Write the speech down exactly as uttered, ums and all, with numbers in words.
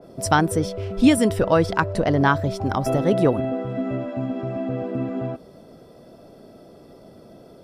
zwanzig. Hier sind für euch aktuelle Nachrichten aus der Region.